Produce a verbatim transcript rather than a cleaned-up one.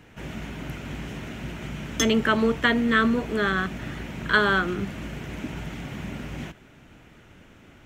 Kaning kamutan namo nga um,